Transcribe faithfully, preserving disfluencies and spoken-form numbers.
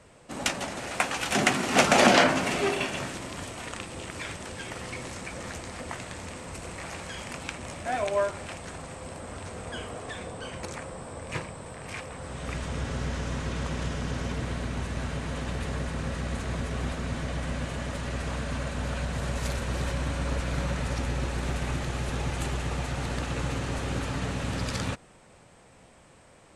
That'll work.